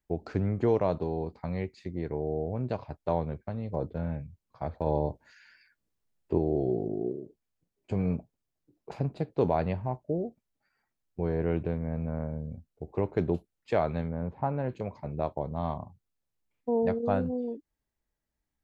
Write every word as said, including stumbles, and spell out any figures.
뭐 근교라도 당일치기로 혼자 갔다 오는 편이거든. 가서 또 좀 산책도 많이 하고, 뭐 예를 들면은 뭐 그렇게 높지 않으면 산을 좀 간다거나 약간 오,